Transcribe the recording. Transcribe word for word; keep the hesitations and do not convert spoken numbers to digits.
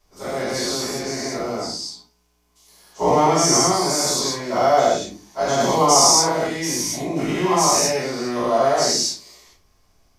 através de suas representantes. Formalização dessa sociedade, a diplomação cumpriu uma série de regulares